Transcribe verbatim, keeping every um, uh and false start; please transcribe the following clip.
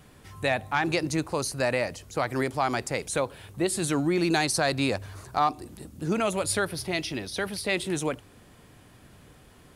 that I'm getting too close to that edge, so I can reapply my tape. So this is a really nice idea. Um, who knows what surface tension is? Surface tension is what